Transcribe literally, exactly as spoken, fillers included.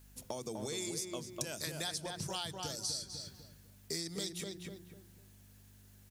are the ways of death. And that's what pride does. It makes you